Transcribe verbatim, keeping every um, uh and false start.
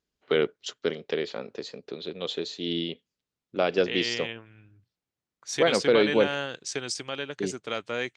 pero súper interesantes. Entonces no sé si la hayas visto. Em, si no Bueno, estoy pero mal, es igual. la si no estoy mal, en la que Sí. se trata de